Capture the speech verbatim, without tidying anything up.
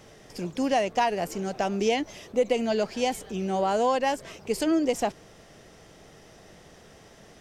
Estructura de carga, sino también de tecnologías innovadoras que son un desafío.